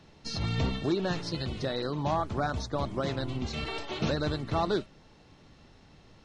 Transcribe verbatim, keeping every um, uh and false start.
Wee Maxine and Dale, Mark, Rap, Scott, Raymond, they live in Carluke.